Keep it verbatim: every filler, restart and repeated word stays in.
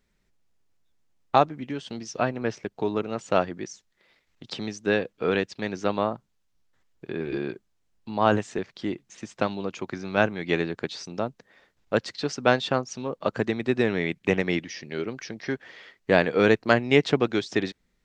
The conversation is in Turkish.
Abi biliyorsun biz aynı meslek kollarına sahibiz. İkimiz de öğretmeniz ama e, maalesef ki sistem buna çok izin vermiyor gelecek açısından. Açıkçası ben şansımı akademide denemeyi, denemeyi düşünüyorum. Çünkü yani öğretmenliğe çaba göstereceğim.